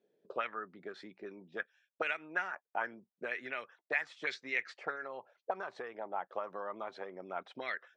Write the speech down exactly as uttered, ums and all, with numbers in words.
clever because he can, but I'm not. I'm, uh, you know, that's just the external. I'm not saying I'm not clever. I'm not saying I'm not smart.